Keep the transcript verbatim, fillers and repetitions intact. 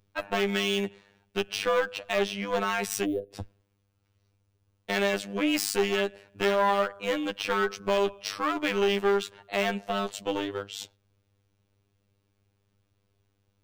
They mean the church as you and I see it. And as we see it, there are in the church both true believers and false believers.